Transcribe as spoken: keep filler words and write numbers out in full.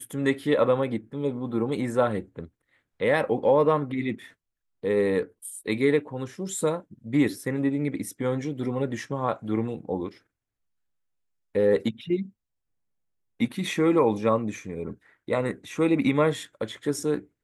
üstümdeki adama gittim ve bu durumu izah ettim. Eğer o, o adam gelip e, Ege ile konuşursa, bir, senin dediğin gibi ispiyoncu durumuna düşme ha- durumum olur. E, iki, iki şöyle olacağını düşünüyorum. Yani şöyle bir imaj açıkçası